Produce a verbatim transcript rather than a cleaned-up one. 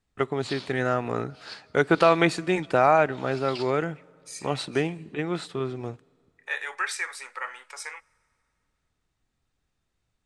pra eu comecei a treinar, mano. É que eu tava meio sedentário, mas agora, Sim, nossa, sim. bem, bem gostoso, mano. É, eu percebo, assim, pra mim tá sendo